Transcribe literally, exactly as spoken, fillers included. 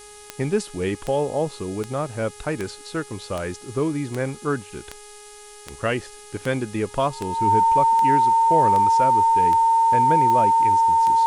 In this way Paul also would not have Titus circumcised, though these men urged it. And Christ defended the apostles who had plucked ears of corn on the Sabbath day, and many like instances.